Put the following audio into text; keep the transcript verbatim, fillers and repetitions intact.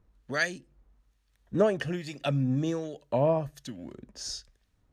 right? Not including a meal afterwards.